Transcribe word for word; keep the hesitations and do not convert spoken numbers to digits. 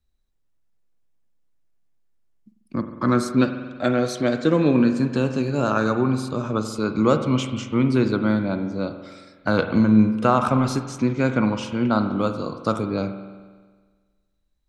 انا سمعت انا سمعت لهم اغنيتين تلاتة كده عجبوني الصراحة، بس دلوقتي مش مشهورين زي زمان يعني زي من بتاع خمس ست سنين كده كانوا مشهورين عن دلوقتي اعتقد يعني.